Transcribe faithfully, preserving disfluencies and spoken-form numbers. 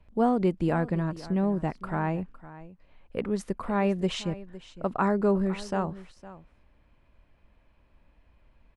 Well did the Argonauts know that cry. It was the cry of the ship, of Argo herself.